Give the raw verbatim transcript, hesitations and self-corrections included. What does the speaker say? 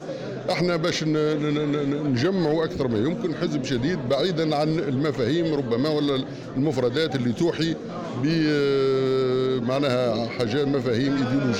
احنا باش نجمعوا اكثر ما يمكن حزب جديد بعيدا عن المفاهيم ربما ولا المفردات اللي توحي ب معناها حاجات مفاهيم ايديولوجيه.